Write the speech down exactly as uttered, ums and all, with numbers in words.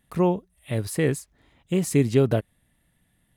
Microabscesses ᱮ ᱥᱤᱨᱡᱟᱹᱣ ᱫᱟᱲᱮᱭᱟᱜᱼᱟ ᱾